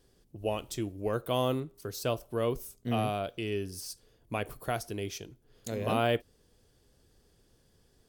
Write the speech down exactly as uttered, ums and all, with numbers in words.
want to work on for self-growth mm-hmm. uh, is my procrastination. Oh, yeah? My